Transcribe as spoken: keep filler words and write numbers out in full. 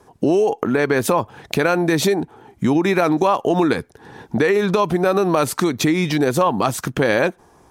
오랩에서 계란 대신 요리란과 오믈렛, 내일 더 빛나는 마스크 제이준에서 마스크팩,